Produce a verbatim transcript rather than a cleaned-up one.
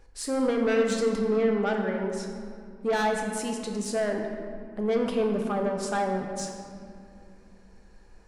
Soon they merged into mere mutterings. The eyes had ceased to discern, and then came the final silence.